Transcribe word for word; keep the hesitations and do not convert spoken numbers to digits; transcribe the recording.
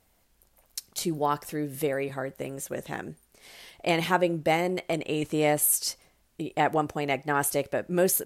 to walk through very hard things with him. And having been an atheist, at one point agnostic, but most